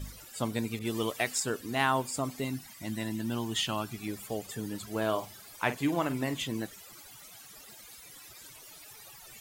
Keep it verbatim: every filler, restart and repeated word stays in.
So I'm going to give you a little excerpt now of something, and then in the middle of the show I'll give you a full tune as well. I do want to mention that